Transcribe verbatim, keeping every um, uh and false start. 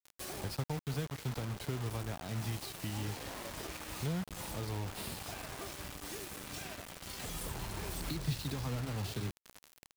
Jetzt verkauft er sehr bestimmt seine Türme, weil er einsieht, wie, ne, also... Episch die doch an anderer Stelle.